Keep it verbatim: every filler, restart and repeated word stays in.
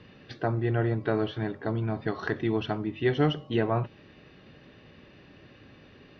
están bien orientados en el camino hacia objetivos ambiciosos y avanzan